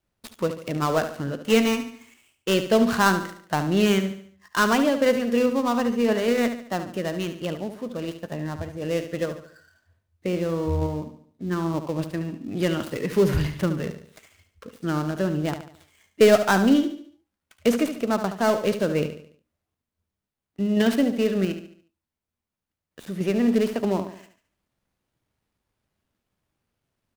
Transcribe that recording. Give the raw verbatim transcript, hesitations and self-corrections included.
pues Emma Watson lo tiene, eh, Tom Hanks también, Amaya de Operación Triunfo me ha parecido leer que también, y algún futbolista también me ha parecido leer, pero pero no, como estoy, yo no sé de fútbol, entonces pues no, no tengo ni idea. Pero a mí es que sí que me ha pasado esto de no sentirme suficientemente lista como